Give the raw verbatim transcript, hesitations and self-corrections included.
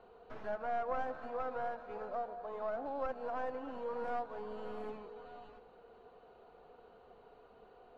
السماوات وما في الأرض وهو العلي العظيم.